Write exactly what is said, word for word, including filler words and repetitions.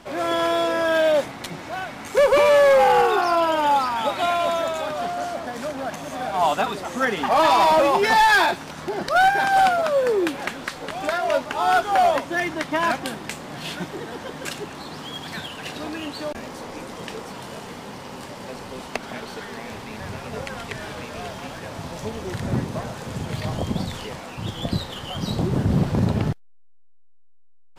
Oh, that was pretty. Oh, yes! Woo! That was awesome! Save the captain.